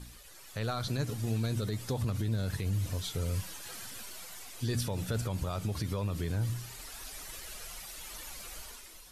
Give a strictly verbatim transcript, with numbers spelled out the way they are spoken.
Helaas net op het moment dat ik toch naar binnen ging als uh, lid van Vetkampraat, mocht ik wel naar binnen.